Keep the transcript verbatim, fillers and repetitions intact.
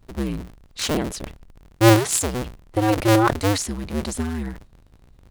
"We," she answered, "you must see that I cannot do so in your desire."